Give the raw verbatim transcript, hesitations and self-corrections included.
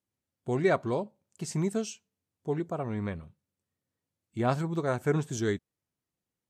Πολύ απλό και συνήθως πολύ παρανοημένο. Οι άνθρωποι που το καταφέρουν στη ζωή